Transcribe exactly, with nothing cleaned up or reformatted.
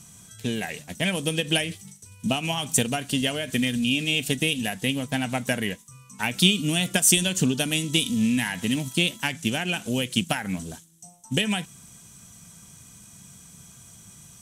play. Acá en el botón de play vamos a observar que ya voy a tener mi N F T. La tengo acá en la parte de arriba. Aquí no está haciendo absolutamente nada. Tenemos que activarla o equipárnosla. Vemos aquí.